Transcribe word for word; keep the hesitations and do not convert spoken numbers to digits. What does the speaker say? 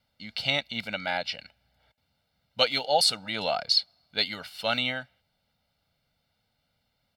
you can't even imagine. But you'll also realize that you're funnier